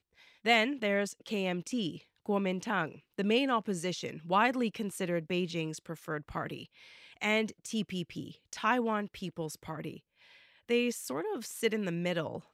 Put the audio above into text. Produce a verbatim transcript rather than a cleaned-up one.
Then there's K M T, Kuomintang, the main opposition, widely considered Beijing's preferred party, and T P P, Taiwan People's Party. They sort of sit in the middle,